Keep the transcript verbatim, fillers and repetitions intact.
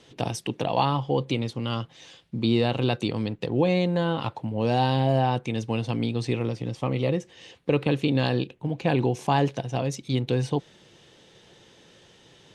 das tu trabajo, tienes una vida relativamente buena, acomodada, tienes buenos amigos y relaciones familiares, pero que al final como que algo falta, ¿sabes? Y entonces eso